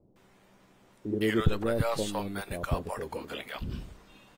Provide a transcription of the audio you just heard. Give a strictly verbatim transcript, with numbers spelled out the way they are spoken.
ఈరోజు ప్రజాస్వామ్యాన్ని కాపాడుకోగలిగాం.